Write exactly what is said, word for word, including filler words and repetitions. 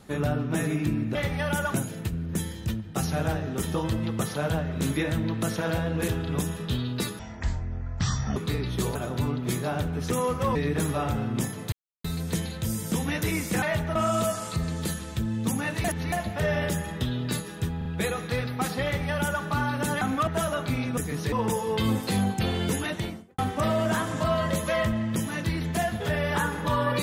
El Almería, pasará el otoño, pasará el invierno, pasará el verano. Lo que yo para olvidarte solo era en vano. Tú me dices esto, tú me dices siempre, pero te pasé y ahora lo pagaré. Amo todo vivo que se fue. Tú me dices amor, amor y fe.